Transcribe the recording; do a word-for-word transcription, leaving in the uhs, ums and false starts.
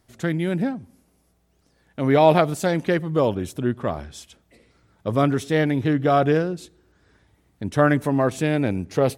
between you and Him. And we all have the same capabilities through Christ of understanding who God is and turning from our sin and trusting